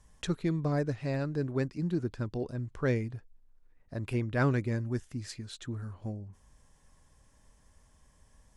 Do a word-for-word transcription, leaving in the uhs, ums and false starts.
took him by the hand, and went into the temple and prayed, and came down again with Theseus to her home.